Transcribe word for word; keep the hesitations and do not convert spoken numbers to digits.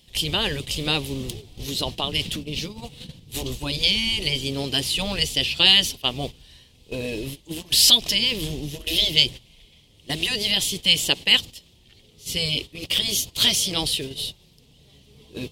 Climat, le climat, vous, vous en parlez tous les jours, vous le voyez, les inondations, les sécheresses, enfin bon, euh, vous, vous le sentez, vous, vous le vivez. La biodiversité, sa perte, c'est une crise très silencieuse. Euh,